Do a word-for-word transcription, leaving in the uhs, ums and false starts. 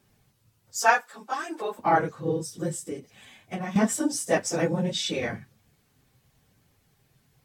So I've combined both articles listed, and I have some steps that I want to share.